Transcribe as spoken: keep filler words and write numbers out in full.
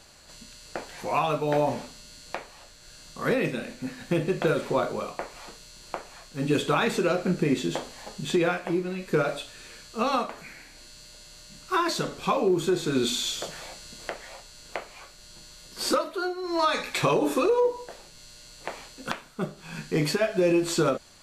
volleyball, or anything, it does quite well. And just dice it up in pieces. You see how it evenly cuts. Uh, I suppose this is something like tofu, except that it's uh,